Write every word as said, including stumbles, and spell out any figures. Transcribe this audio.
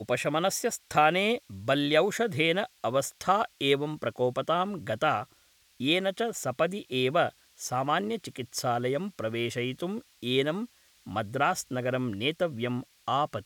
उपशमनस्य स्थाने बल्यौषधेन अवस्था एवं प्रकोपतां गता येन च सपदि एव सामान्यचिकित्सालयं प्रवेशयितुम् एनं मद्रास्नगरं नेतव्यम् आपतत्।